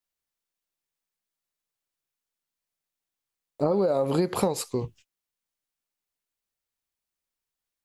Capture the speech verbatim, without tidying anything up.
Ah ouais, un vrai prince, quoi.